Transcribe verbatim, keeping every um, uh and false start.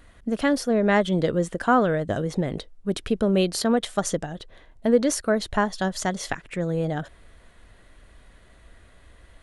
The counselor imagined it was the cholera that was meant, which people made so much fuss about, and the discourse passed off satisfactorily enough.